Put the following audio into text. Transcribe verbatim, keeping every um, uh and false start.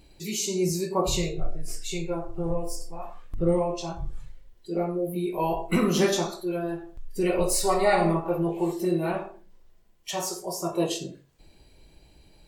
Oczywiście niezwykła księga, to jest księga proroctwa, prorocza, która mówi o rzeczach, które, które odsłaniają nam pewną kurtynę czasów ostatecznych.